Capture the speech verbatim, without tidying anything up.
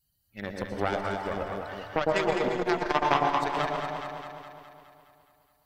And it's a black. Right,